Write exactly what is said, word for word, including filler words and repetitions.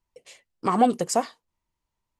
مع مامتك صح؟